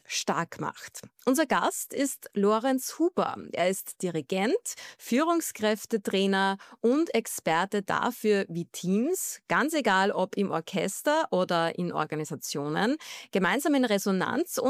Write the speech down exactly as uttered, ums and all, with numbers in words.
stark macht. Unser Gast ist Lorenz Huber. Er ist Dirigent, Führungskräftetrainer und Experte dafür, wie Teams, ganz egal ob im Orchester oder in Organisationen, gemeinsam in Resonanz und